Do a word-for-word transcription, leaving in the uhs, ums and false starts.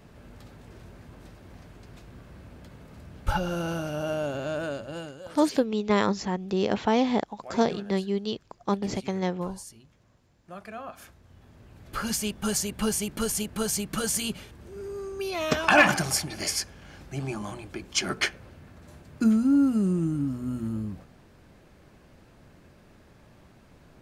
Close to midnight on Sunday, a fire had occurred in a unit on the second level. Pussy. Knock it off. Pussy, pussy, pussy, pussy, pussy, pussy. Meow. I don't have to listen to this. Leave me alone, you big jerk. Ooh.